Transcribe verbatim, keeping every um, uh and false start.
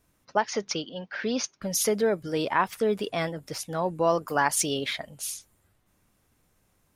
Complexity increased considerably after the end of the snowball glaciations.